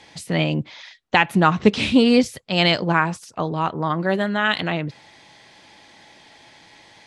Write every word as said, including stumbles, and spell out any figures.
listening, that's not the case. And it lasts a lot longer than that. And I am